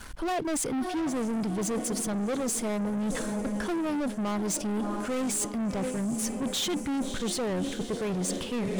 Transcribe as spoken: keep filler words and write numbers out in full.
Politeness infuses into visits of some little ceremony a coloring of modesty, grace, and deference, which should be preserved with the greatest care.